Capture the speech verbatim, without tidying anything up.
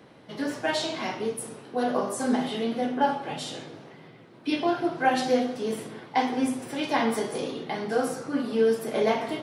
Toothbrushing habits while also measuring their blood pressure. People who brush their teeth at least three times a day and those who use electric